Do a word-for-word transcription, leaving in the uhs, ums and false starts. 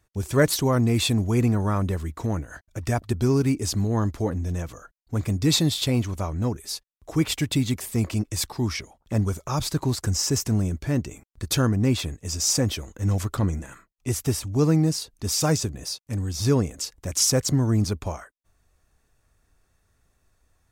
With threats to our nation waiting around every corner, adaptability is more important than ever. When conditions change without notice, quick strategic thinking is crucial. And with obstacles consistently impending, determination is essential in overcoming them. It's this willingness, decisiveness, and resilience that sets Marines apart.